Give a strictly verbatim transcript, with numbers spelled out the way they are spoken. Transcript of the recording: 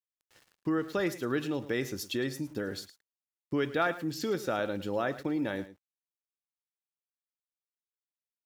who replaced original bassist Jason Thirst, who had died from suicide on July twenty-ninth,